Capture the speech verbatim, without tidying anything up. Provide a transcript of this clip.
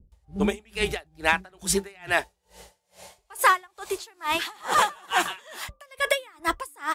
Tumahimik kayo dyan. Tinatanong ko si Diana. Pasa lang to, Teacher Mike. Talaga, Diana, pasa.